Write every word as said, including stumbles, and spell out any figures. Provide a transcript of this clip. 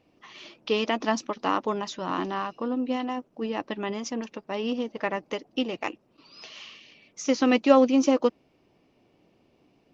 que era transportada por una ciudadana colombiana cuya permanencia en nuestro país es de carácter ilegal. Se sometió a audiencia de